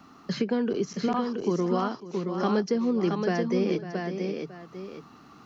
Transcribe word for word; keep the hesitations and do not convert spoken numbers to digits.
އަށިގަނޑު އިސްލާޙް ކުރުވާ ކަމަޖެހުން ލިބައިދޭ އެއްޗެއް